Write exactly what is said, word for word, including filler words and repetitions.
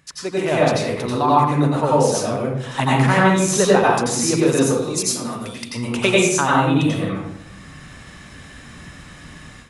The caretaker will lock him in the coal cellar and kindly slip out to see if there's a policeman on the beat in case I need him.